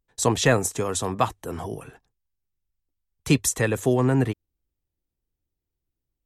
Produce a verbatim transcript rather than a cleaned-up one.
som tjänstgör som vattenhål. Tipstelefonen ringer.